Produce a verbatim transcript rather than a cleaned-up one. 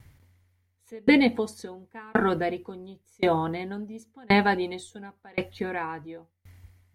Sebbene fosse un carro da ricognizione, non disponeva di nessun apparecchio radio.